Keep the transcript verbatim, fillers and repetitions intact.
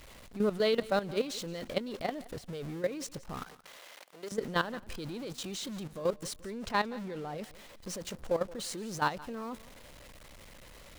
You have laid a foundation that any edifice may be raised upon. And is it not a pity that you should devote the springtime of your life to such a poor pursuit as I can offer?